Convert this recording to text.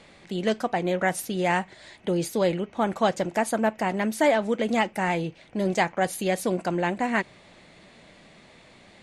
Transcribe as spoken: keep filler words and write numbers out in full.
ตีเลิกเข้าไปในรัสเซียโดยสวยลดพรข้อจำกัดสำหรับการนำใช้อาวุธระยะไกลเนื่องจากรัสเซียส่งกำลังทหาร